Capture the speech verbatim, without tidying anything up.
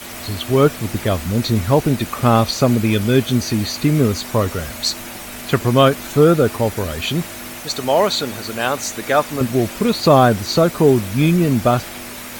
has worked with the government in helping to craft some of the emergency stimulus programs. To promote further cooperation, Mister Morrison has announced the government will put aside the so-called union bus